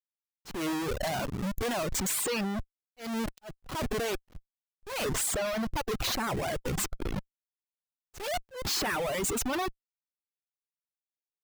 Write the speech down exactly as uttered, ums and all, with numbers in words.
to, um, you know, to sing in a public place, so in a public shower, basically. Taking showers is one of